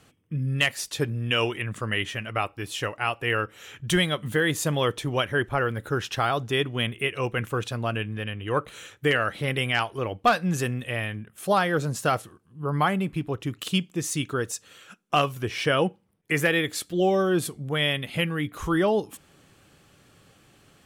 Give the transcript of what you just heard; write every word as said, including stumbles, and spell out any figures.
next to no information about this show out. They are doing a very similar to what Harry Potter and the Cursed Child did when it opened first in London and then in New York. They are handing out little buttons and, and flyers and stuff, reminding people to keep the secrets of the show. Is that it explores when Henry Creel